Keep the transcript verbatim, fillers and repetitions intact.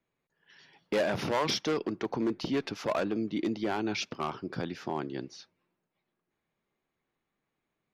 Er erforschte und dokumentierte vor allem die Indianersprachen Kaliforniens.